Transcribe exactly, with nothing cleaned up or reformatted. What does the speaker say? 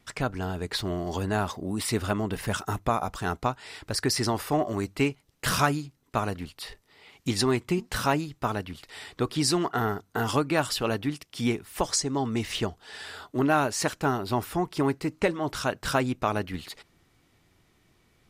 remarquable hein, avec son renard, où c'est vraiment de faire un pas après un pas, parce que ces enfants ont été trahis par l'adulte. Ils ont été trahis par l'adulte. Donc ils ont un, un regard sur l'adulte qui est forcément méfiant. On a certains enfants qui ont été tellement tra- trahis par l'adulte.